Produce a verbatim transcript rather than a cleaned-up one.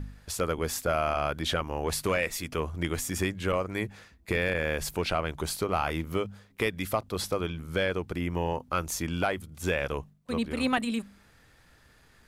è stata questa, diciamo, questo esito di questi sei giorni che sfociava in questo live, che è di fatto stato il vero primo, anzi il live zero. Quindi proprio. Prima di li-